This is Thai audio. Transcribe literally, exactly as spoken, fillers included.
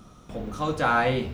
ผมเข้าใจ